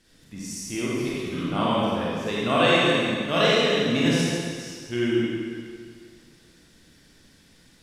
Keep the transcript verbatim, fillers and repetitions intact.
These skills which no one has. See, not even, not even ministers who